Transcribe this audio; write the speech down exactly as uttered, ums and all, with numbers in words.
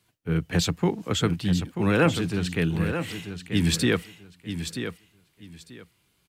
øh, passer på, og som de under alle omstændigheder skal investere, investere, investere